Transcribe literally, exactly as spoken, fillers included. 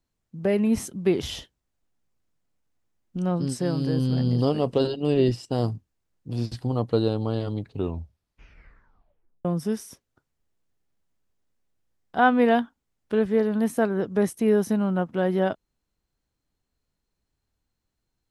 Venice Beach. No sé dónde es Mm, Venice no, la Beach. playa no está. Pues es como una playa de Miami, creo. Entonces, ah, mira, prefieren estar vestidos en una playa